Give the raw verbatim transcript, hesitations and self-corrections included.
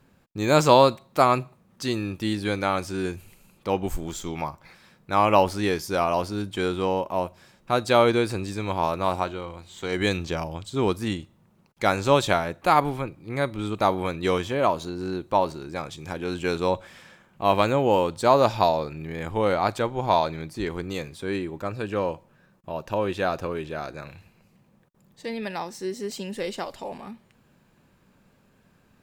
你那时候当进第一志愿当然是都不服输嘛，然后老师也是啊，老师觉得说哦，他教一堆成绩这么好，那他就随便教。就是我自己感受起来，大部分应该不是说大部分，有些老师是抱着这样的心态，就是觉得说啊，反正我教的好，你们也会啊；教不好，你们自己也会念，所以我干脆就哦偷一下，偷一下这样。所以你们老师是薪水小偷吗？